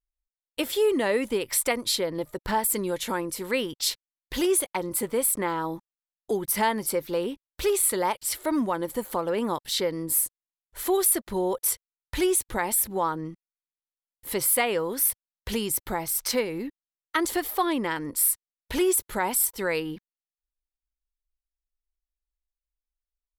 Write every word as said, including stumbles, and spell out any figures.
If you know the extension of the person you're trying to reach, please enter this now. Alternatively, please select from one of the following options. For support, please press one. For sales, please press two. And for finance, please press three.